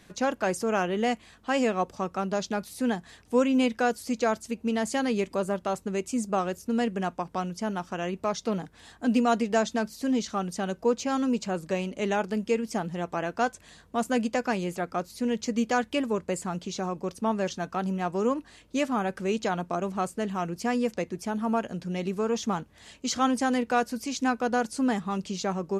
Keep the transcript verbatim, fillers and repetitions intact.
Չարկ այսօր արել է Հայ հեղափոխական դաշնակցությունը, որի ներկայացուցիչ Արծվիկ Մինասյանը երկու հազար տասնվեցին զբաղեցնում էր բնապահպանության նախարարի պաշտոնը։ Ընդդիմադիր դաշնակցությունը իշխանությանը կոչ է անում միջազգային Էլարդ ընկերության հրապարակած մասնագիտական եզրակացությունը չդիտարկել որպես հանքի շահագործման վերջնական հիմնավորում եւ հանրաքվեի ճանապարհով հասնել հանրության եւ պետության համար ընդունելի որոշման։ Իշխանության ներկայացուցիչն հակադարձում է հանքի շահագործման